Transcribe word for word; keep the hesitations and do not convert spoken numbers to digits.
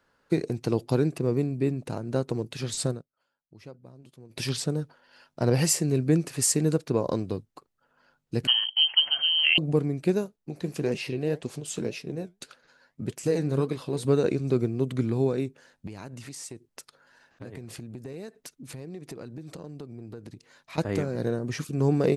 أنت لو قارنت ما بين بنت عندها تمنتاشر سنة وشاب عنده تمنتاشر سنة، أنا بحس إن البنت في السن ده بتبقى أنضج. لكن أكبر من كده ممكن في العشرينات وفي نص العشرينات بتلاقي إن الراجل خلاص بدأ ينضج النضج اللي هو إيه، بيعدي فيه الست. ايوه، لكن في البدايات فاهمني بتبقى البنت أنضج من بدري. حتى ايوه، يعني أنا بشوف إن هما إيه